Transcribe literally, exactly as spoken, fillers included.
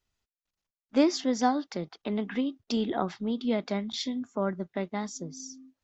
This resulted in a great deal of media attention for the Pegasus.